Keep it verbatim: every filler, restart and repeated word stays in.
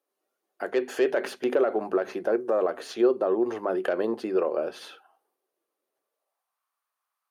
Aquest fet explica la complexitat de l'acció d'alguns medicaments i drogues.